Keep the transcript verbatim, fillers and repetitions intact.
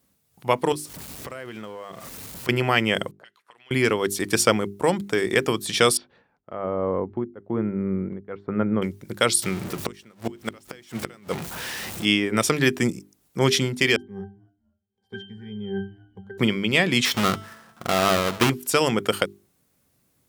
Вопрос правильного понимания, как формулировать эти самые промпты, это вот сейчас э, будет такой, мне кажется, на, ну, мне кажется, это точно будет нарастающим трендом. И на самом деле это ну, очень интересно с точки зрения, ну, как минимум, меня лично, э, да и в целом это